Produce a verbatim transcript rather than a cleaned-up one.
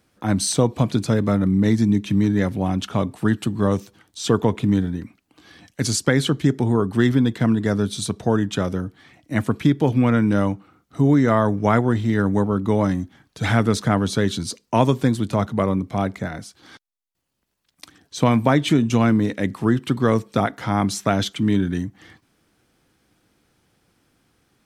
I'm so pumped to tell you about an amazing new community I've launched called Grief to Growth Circle Community. It's a space for people who are grieving to come together to support each other, and for people who want to know who we are, why we're here, where we're going, to have those conversations, all the things we talk about on the podcast. So I invite you to join me at grief to growth dot com slash community.